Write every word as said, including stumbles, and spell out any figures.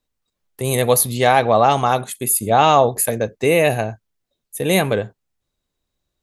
Tem negócio de água lá, uma água especial que sai da terra. Você lembra?